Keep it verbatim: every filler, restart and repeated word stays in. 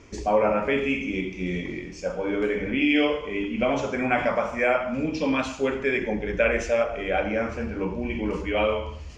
Paola Rapetti, que, que se ha podido ver en el vídeo, eh, y vamos a tener una capacidad mucho más fuerte de concretar esa eh, alianza entre lo público y lo privado